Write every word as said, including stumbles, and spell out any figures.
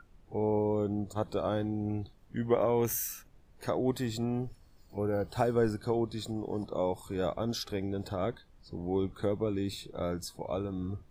und hatte einen überaus chaotischen oder teilweise chaotischen und auch ja anstrengenden Tag, sowohl körperlich als vor allem